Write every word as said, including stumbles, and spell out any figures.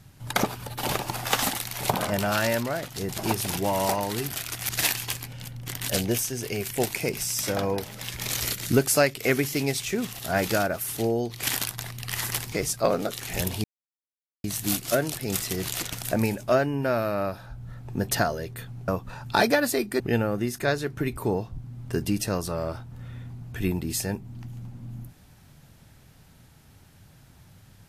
And I am right, it is Wally. And this is a full case, so looks like everything is true. I got a full case. Oh, look, and he, he's the unpainted, I mean, un uh, metallic. Oh, I gotta say, good. You know, these guys are pretty cool. The details are pretty decent.